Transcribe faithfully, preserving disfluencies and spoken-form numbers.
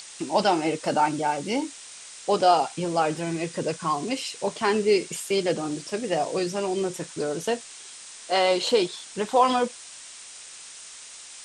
O da Amerika'dan geldi. O da yıllardır Amerika'da kalmış. O kendi isteğiyle döndü tabii de. O yüzden onunla takılıyoruz hep. Ee, şey, Reformer